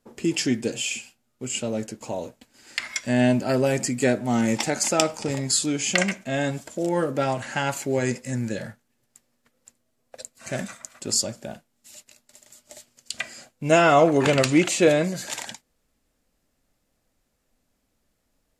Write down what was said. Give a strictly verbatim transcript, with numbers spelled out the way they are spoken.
petri dish, which I like to call it. And I like to get my textile cleaning solution and pour about halfway in there. Okay, just like that. Now we're going to reach in